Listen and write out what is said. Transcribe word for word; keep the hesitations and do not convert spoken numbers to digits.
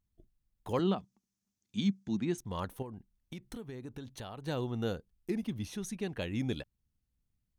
കൊള്ളാം! ഈ പുതിയ സ്മാർട്ട്ഫോൺ ഇത്ര വേഗത്തിൽ ചാർജ് ആവുമെന്ന് എനിക്ക് വിശ്വസിക്കാൻ കഴിയുന്നില്ല.